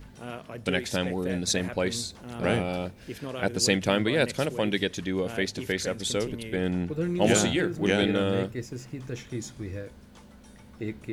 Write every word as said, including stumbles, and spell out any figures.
Uh, the next time we're in the same place uh, right. uh, at the same time. But yeah, it's kind of fun to get to do a face-to-face episode. It's been almost yeah. a year. Would have yeah. been. Uh,